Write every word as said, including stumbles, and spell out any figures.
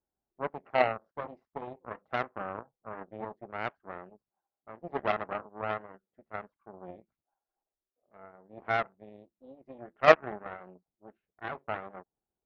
what we call steady state or tempo or V O two maps runs. Um, these are done about one or two times per week. Uh, we have the easy recovery runs, which outbound